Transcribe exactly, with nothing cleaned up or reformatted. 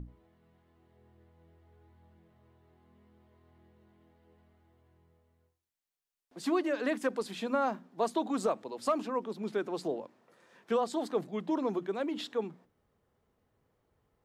Сегодня лекция посвящена Востоку и Западу, в самом широком смысле этого слова. В философском, в культурном, в экономическом.